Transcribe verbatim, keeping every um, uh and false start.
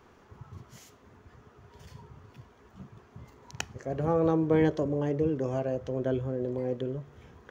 Kaduhang number na to mga idol, duha ra itong dalhon ni mga idol.